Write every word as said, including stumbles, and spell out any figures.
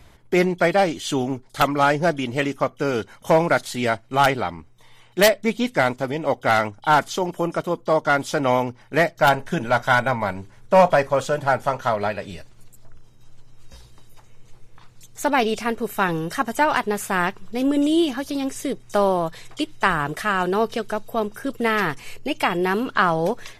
เป็นไปได้สูงทำลายเรือบินเฮลิคอปเตอร์ของรัสเซียหลายลำและวิกฤตการตะวันออกกลางอาจส่งผลกระทบต่อการสนองและการขึ้นราคาน้ำมันต่อไปขอเชิญท่านฟังข่าวรายละเอียดสบายดีท่านผู้ฟังข้าพเจ้าอัฏนศักดิ์ในมื้อนี้เฮาจะยังสืบต่อติดตามข่าวนอกเกี่ยวกับความคืบหน้าในการนําเอา